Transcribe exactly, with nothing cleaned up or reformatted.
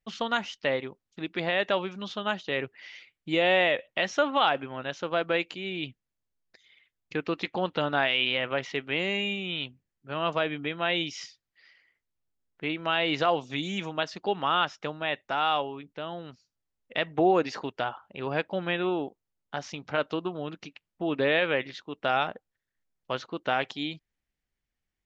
no Sonastério. Felipe Ret ao vivo no Sonastério. E é essa vibe, mano. Essa vibe aí que, que eu tô te contando aí. É, vai ser bem. Bem uma vibe bem mais. Bem mais ao vivo, mas ficou massa. Tem um metal. Então é boa de escutar. Eu recomendo, assim, pra todo mundo que puder, velho, escutar. Pode escutar aqui.